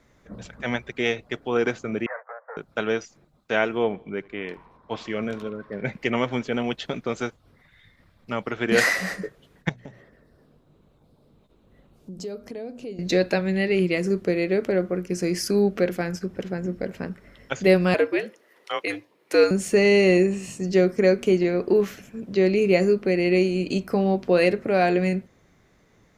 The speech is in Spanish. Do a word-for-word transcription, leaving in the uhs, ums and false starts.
exactamente qué, qué poderes tendría. Tal vez sea algo de que pociones, ¿verdad? Que, que no me funciona mucho, entonces no, preferiría. Yo creo que yo también elegiría superhéroe, pero porque soy súper fan, súper fan, súper fan Así. de Marvel. Ok. Entonces, yo creo que yo, uff, yo elegiría superhéroe y, y como poder probablemente